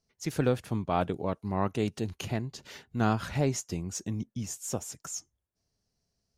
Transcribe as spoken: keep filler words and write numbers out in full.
Sie verläuft vom Badeort Margate in Kent nach Hastings in East Sussex.